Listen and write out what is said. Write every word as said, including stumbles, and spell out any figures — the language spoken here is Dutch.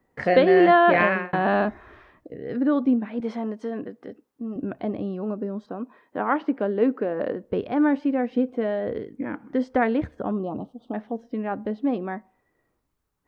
spelen. Ja. En, uh, ik bedoel, die meiden zijn het, het, het en een jongen bij ons dan. De hartstikke leuke P M'ers die daar zitten. Ja. Dus daar ligt het allemaal niet aan. En volgens mij valt het inderdaad best mee. Maar